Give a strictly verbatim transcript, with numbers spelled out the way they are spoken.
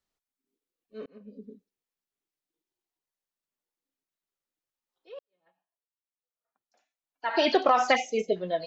Mm-mm. Iya. Tapi itu proses sih sebenarnya.